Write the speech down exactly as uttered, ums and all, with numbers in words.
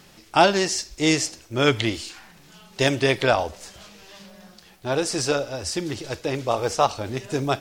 Alles ist möglich, dem der glaubt. Na, das ist eine, eine ziemlich erdenkbare Sache, nicht?